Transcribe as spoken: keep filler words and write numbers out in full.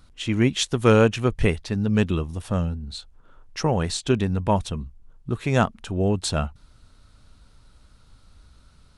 She reached the verge of a pit in the middle of the ferns. Troy stood in the bottom, looking up towards her.